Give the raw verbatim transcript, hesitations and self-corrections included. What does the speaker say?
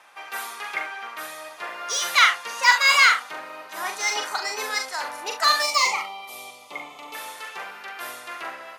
今日中にこの荷物を積み込むのだ。